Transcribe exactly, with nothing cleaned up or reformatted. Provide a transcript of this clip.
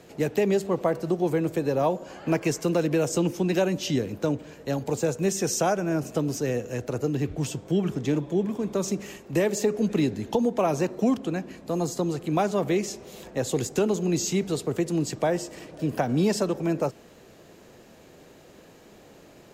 e até mesmo por parte do governo federal na questão da liberação do fundo de garantia. Então, é um processo necessário, né? Nós estamos é, é, tratando de recurso público, dinheiro público, então, assim, deve ser cumprido. E como o prazo é curto, né? Então, nós estamos aqui, mais uma vez, é, solicitando aos municípios, aos prefeitos municipais, que encaminhem essa documentação.